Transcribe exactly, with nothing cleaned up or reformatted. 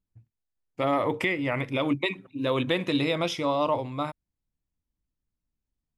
فا اوكي، يعني لو البنت لو البنت اللي هي ماشيه ورا امها